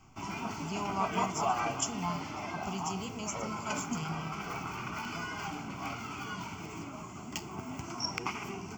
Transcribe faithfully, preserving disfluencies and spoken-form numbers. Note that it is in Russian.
Геолокация чума. Определи местонахождение.